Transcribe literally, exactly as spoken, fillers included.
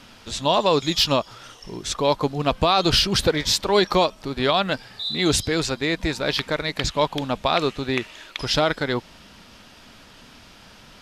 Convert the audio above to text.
Znova odlično skokom v napadu, Šuštarič s trojko, tudi on ni uspel zadeti, zdaj že kar nekaj skokov v napadu, tudi košarkarjev.